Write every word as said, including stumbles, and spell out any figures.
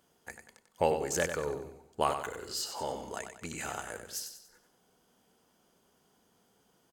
I always echo lockers home like beehives.